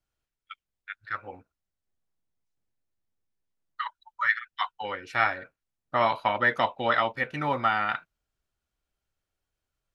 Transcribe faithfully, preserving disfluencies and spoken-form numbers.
ครับผมโกยครับกอบโกยใช่ก็ขอไปกอบโกยเอาเพชรที่โน่นมา